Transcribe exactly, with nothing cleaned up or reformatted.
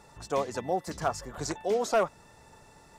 Store is a multitasker because it also